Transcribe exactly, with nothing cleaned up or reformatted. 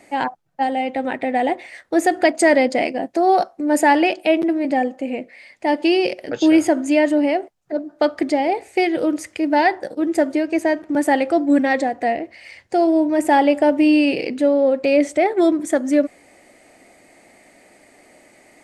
आलू डाला है, टमाटर डाला है, वो सब कच्चा रह जाएगा, तो मसाले एंड में डालते हैं ताकि अच्छा। पूरी सब्जियां जो है सब पक जाए। फिर उसके बाद उन सब्जियों के साथ मसाले को भुना जाता है, तो वो मसाले का भी जो टेस्ट है वो सब्जियों